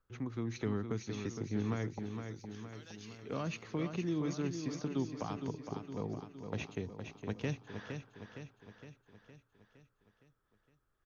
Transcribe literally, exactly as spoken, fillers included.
último filme de terror que eu assisti, assim, mais, eu acho que foi aquele O Exorcista do Papa, acho que é, acho que é, acho que é,